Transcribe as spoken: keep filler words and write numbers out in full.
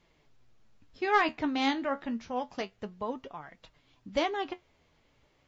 Here I command or control click the boat art. Then I can